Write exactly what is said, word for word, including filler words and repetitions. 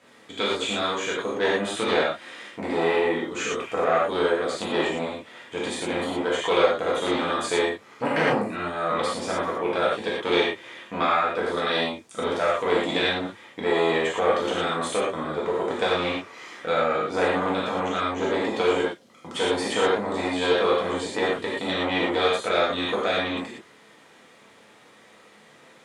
To začíná už jako během studia, kdy už od prváku je vlastně běžný, že ty studenti ve škole pracují na noci. Vlastně sama fakulta architektury má takzvaný odvytávkový týden, kdy je škola otevřená non-stop, je to pochopitelný. Zajímavé na to možná může být i to, že občas si člověk může říct, že je to o tom, že si ty architekti neumějí udělat správně jako timing